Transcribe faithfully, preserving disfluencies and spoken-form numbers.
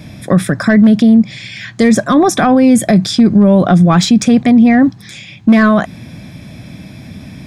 or for card making. There's almost always a cute roll of washi tape in here. Now,